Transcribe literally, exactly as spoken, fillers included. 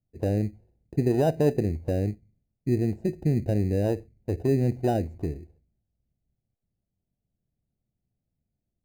Return to the rough opening stone using sixteen penny nails for three inch lag screws.